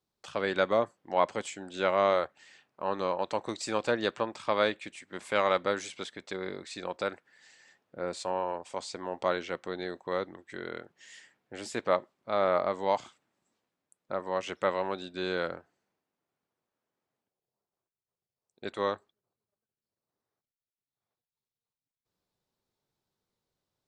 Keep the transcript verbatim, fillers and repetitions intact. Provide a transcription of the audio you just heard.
Travailler là-bas. Bon, après, tu me diras, euh, en, en tant qu'occidental, il y a plein de travail que tu peux faire là-bas juste parce que tu es occidental, euh, sans forcément parler japonais ou quoi. Donc, euh, je sais pas. À, à voir. À voir. J'ai pas vraiment d'idée. euh. Et toi?